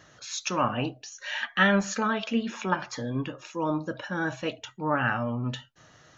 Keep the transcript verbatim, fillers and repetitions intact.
stripes and slightly flattened from the perfect round.